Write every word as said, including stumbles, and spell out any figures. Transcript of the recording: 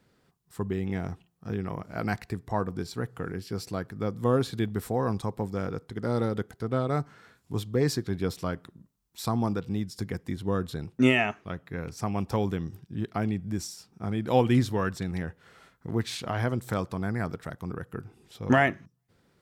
for being a, a you know an active part of this record. It's just like that verse he did before on top of the the, the, the was basically just like someone that needs to get these words in. Yeah, like uh, someone told him, I need this, I need all these words in here, which I haven't felt on any other track on the record. So right.